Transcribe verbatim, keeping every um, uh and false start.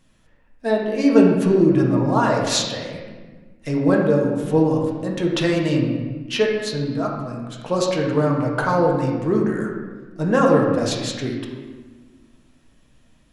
And even food in the live state, a window full of entertaining chicks and ducklings clustered around a colony brooder, another Vesey Street.